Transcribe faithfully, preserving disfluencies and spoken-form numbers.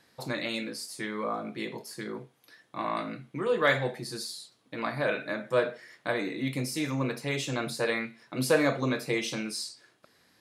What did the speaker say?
ultimate aim is to um, be able to um, really write whole pieces in my head. But I mean, you can see the limitation I'm setting. I'm setting up limitations